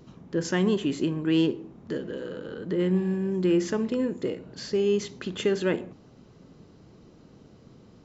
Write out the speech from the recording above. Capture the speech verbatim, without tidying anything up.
the signage is in red the the then there is something that says peaches right